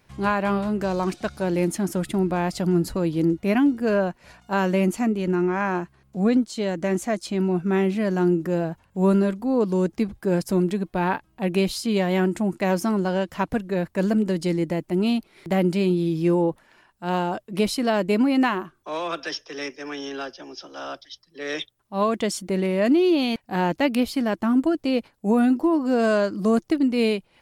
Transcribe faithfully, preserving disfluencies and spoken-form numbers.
ngarang ga langstak lenchang sochung ba chamun cho yin terang ga lenchan de nanga wunch dansa chemo man re lang ga wonergu lo tip ga somjig pa argeshi yang chung ka zang la khapar ga kalam do jeli da tangi danjin yo geshila demoyna oh tashtele demoyla chamusala tashtele oh tashtele ani ta geshila tambo te wongu ga lo tip de